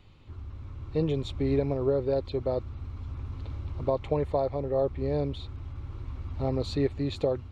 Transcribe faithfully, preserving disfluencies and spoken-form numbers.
engine speed. I'm going to rev that to about about twenty-five hundred R P Ms. And I'm going to see if these start